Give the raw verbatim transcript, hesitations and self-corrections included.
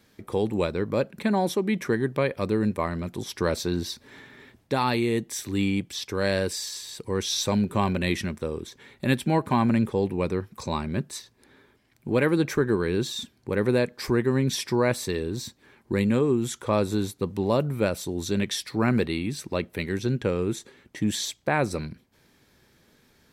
cold weather, but can also be triggered by other environmental stresses, diet, sleep, stress, or some combination of those. And it's more common in cold weather climates. Whatever the trigger is, whatever that triggering stress is, Raynaud's causes the blood vessels in extremities, like fingers and toes, to spasm.